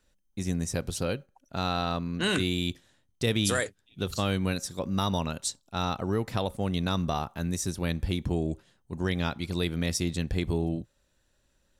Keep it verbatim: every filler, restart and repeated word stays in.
is in this episode. Um, mm. The Debbie, right. the phone when it's got mum on it, uh, a real California number, and this is when people would ring up. You could leave a message, and people